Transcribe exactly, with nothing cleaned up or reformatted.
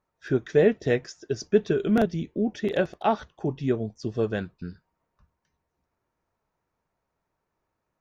Für Quelltext ist bitte immer die U T F acht Kodierung zu verwenden.